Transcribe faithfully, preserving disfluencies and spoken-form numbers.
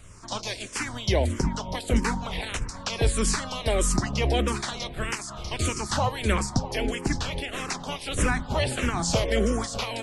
on the interior. The question broke my heart. It is a shame on us. We give all the higher grounds unto the foreigners. Then we keep making out of conscience like prisoners. Tell me who is our